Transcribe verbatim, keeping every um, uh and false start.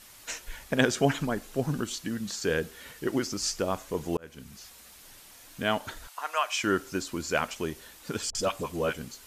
And as one of my former students said, it was the stuff of legends. Now, I'm not sure if this was actually the stuff of legends,